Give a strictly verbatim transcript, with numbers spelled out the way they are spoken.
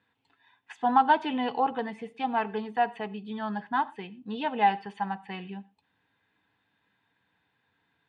Вспомогательные органы системы Организации Объединенных Наций не являются самоцелью.